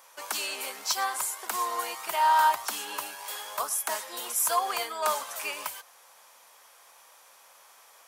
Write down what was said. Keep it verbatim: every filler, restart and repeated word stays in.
Jen čas tvůj krátí, ostatní jsou jen loutky.